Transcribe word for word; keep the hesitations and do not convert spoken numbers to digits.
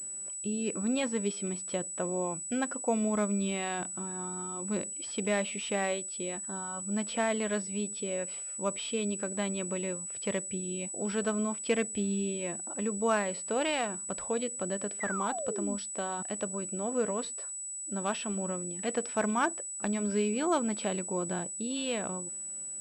И вне зависимости от того, на каком уровне а, вы себя ощущаете, а, в начале развития, в- вообще никогда не были в терапии, уже давно в терапии, любая история подходит под этот формат, потому что это будет новый рост на вашем уровне. Этот формат, о нем заявила в начале года, и